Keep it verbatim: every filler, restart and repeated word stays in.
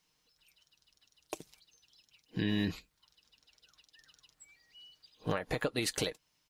Hmm. Right, pick up these clips.